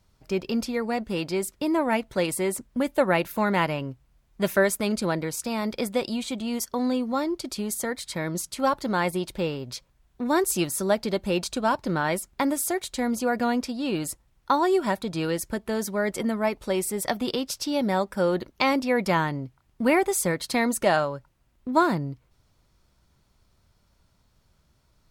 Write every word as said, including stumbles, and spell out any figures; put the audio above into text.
into your web pages in the right places with the right formatting. The first thing to understand is that you should use only one to two search terms to optimize each page. Once you've selected a page to optimize and the search terms you are going to use, all you have to do is put those words in the right places of the H T M L code and you're done. Where the search terms go. one.